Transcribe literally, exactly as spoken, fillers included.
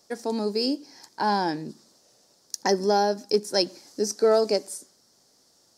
Wonderful movie. Um, I love, it's like this girl gets